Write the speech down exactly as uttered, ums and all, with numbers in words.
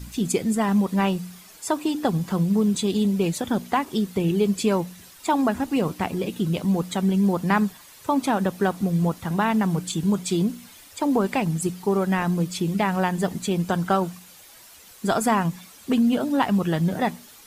chỉ diễn ra một ngày sau khi Tổng thống Moon Jae-in đề xuất hợp tác y tế liên triều. Trong bài phát biểu tại lễ kỷ niệm một trăm lẻ một năm phong trào độc lập mùng một tháng ba năm một nghìn chín trăm mười chín, trong bối cảnh dịch Corona mười chín đang lan rộng trên toàn cầu. Rõ ràng, Bình Nhưỡng lại một lần nữa đặt